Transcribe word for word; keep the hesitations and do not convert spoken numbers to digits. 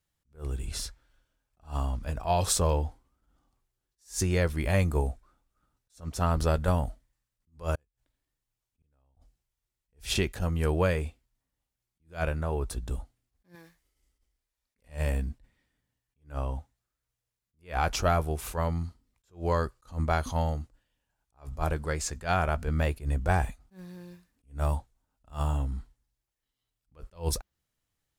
abilities, um, and also see every angle. Sometimes I don't, but you know, if shit come your way, you gotta know what to do. Mm. And you know, yeah, I travel from to work, come back home. I've, by the grace of God, I've been making it back. Mm-hmm. You know, um, but those